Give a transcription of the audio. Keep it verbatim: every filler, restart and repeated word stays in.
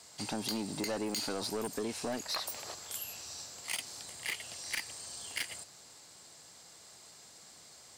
Sometimes you need to do that even for those little bitty flakes.